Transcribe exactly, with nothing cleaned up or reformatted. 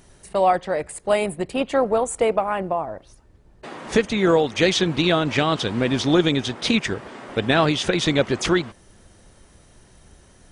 Phil Archer explains the teacher will stay behind bars. fifty-year-old Jason Dion Johnson made his living as a teacher, but now he's facing up to three